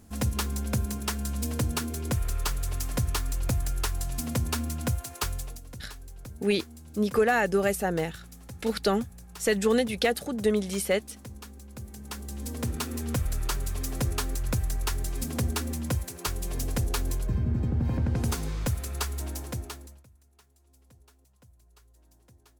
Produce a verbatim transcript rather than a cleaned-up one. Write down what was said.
Oui, Nicolas adorait sa mère. Pourtant, cette journée du quatre août deux mille dix-sept,